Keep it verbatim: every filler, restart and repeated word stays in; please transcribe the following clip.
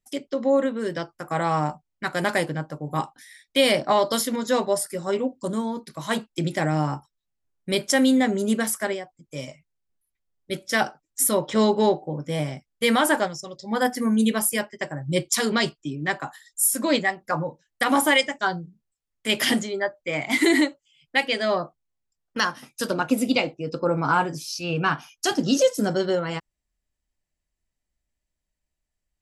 ケットボール部だったから、なんか仲良くなった子が。で、あ、私もじゃあバスケ入ろっかなとか入ってみたら、めっちゃみんなミニバスからやってて、めっちゃ、そう、強豪校で、で、まさかのその友達もミニバスやってたからめっちゃうまいっていう、なんか、すごいなんかもう、騙された感って感じになって。だけど、まあ、ちょっと負けず嫌いっていうところもあるし、まあ、ちょっと技術の部分はや